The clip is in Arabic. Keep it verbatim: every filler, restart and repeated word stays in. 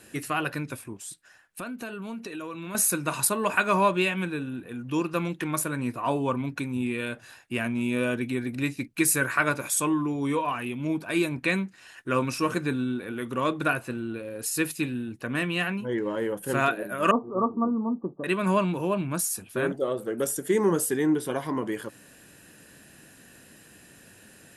يدفع لك انت فلوس. فانت المنتج لو الممثل ده حصل له حاجه هو بيعمل ال- الدور ده، ممكن مثلا يتعور، ممكن ي... يعني رجل- رجليه تتكسر، حاجه تحصل له، يقع، يموت، ايا كان، لو مش واخد ال... الاجراءات بتاعه ال- السيفتي التمام يعني. ايوه ايوه فهمت قصدك. فراس راس مال المنتج تقريبا هو الم... هو الممثل، فاهم؟ فهمت قصدك، بس في ممثلين بصراحة ما بيخافوش